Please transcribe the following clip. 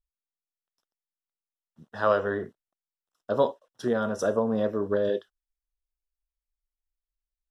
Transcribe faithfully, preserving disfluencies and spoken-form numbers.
However, I've to be honest, I've only ever read